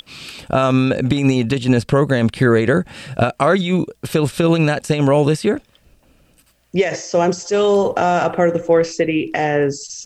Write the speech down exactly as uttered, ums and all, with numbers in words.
um, being the Indigenous Program Curator. Uh, are you fulfilling that same role this year? Yes, so I'm still uh, a part of the Forest City as